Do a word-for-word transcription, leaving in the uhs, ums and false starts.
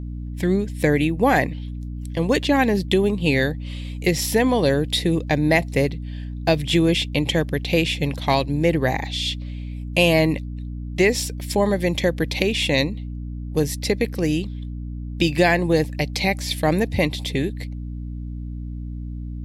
through thirty-one. And what John is doing here is similar to a method of Jewish interpretation called midrash. And this form of interpretation was typically begun with a text from the Pentateuch,